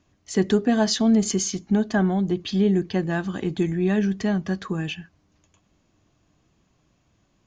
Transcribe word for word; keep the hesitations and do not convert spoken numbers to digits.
Cette opération nécessite notamment d'épiler le cadavre et de lui ajouter un tatouage.